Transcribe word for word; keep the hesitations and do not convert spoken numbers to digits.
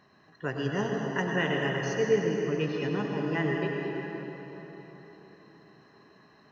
actualidad alberga la sede del Colegio Notarial de